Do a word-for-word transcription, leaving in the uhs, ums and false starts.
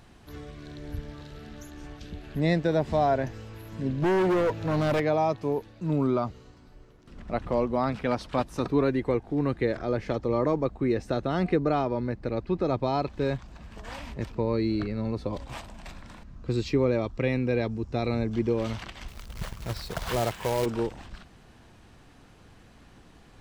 Niente da fare, il buio non ha regalato nulla. Raccolgo anche la spazzatura di qualcuno che ha lasciato la roba qui, è stata anche brava a metterla tutta da parte e poi non lo so cosa ci voleva, prendere e a buttarla nel bidone. Adesso la raccolgo